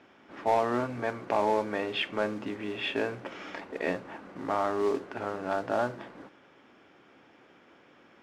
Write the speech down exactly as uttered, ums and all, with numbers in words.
Foreign Manpower Management Division and Maruthanadan.